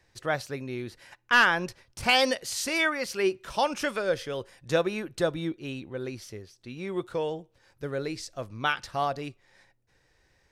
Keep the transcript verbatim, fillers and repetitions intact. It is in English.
wrestling news, and ten seriously controversial W W E releases. Do you recall the release of Matt Hardy?